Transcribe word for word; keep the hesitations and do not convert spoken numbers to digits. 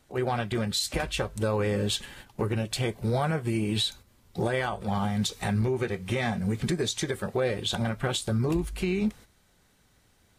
we want to do in SketchUp, though, is we're going to take one of these layout lines and move it again. We can do this two different ways. I'm going to press the Move key,